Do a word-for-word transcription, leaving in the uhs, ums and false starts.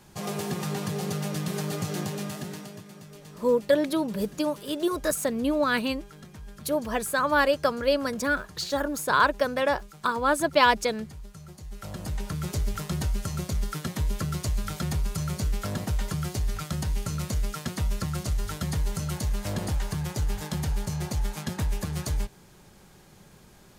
Hotel जूं भितियूं एॾियूं त सन्हियूं आहिनि, जो भरिसां वारे कमिरे मंझां शर्मसार कंदड़ आवाज़ पिया अचनि।